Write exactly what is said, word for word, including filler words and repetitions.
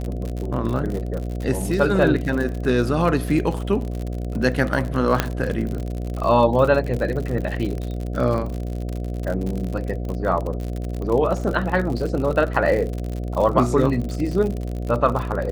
والله كلمة كام السيزون اللي مسلسل كانت ظهرت فيه اخته ده كان اجمل واحد تقريبا. اه ما هو ده اللي كان تقريبا كان الاخير، اه كان ده كانت فظيعه برضه. هو اصلا احلى حاجه في المسلسل ان هو ثلاث حلقات او اربع، كل بالظبط. سيزون ثلاث اربع حلقات.